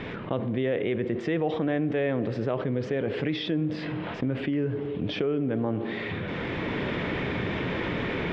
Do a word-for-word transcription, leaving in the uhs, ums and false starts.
hatten wir E B T C-Wochenende und das ist auch immer sehr erfrischend. Es ist immer viel und schön, wenn man